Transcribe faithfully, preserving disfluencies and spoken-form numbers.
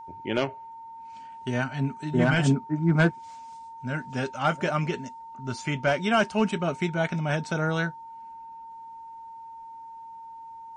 you know? Yeah, and you yeah, mentioned and you mentioned there, that I've got, I'm getting this feedback. You know, I told you about feedback into my headset earlier.